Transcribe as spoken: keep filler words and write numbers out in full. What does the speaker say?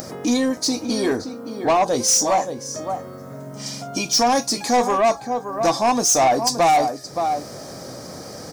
ear to ear while they slept. He tried to cover up the homicides by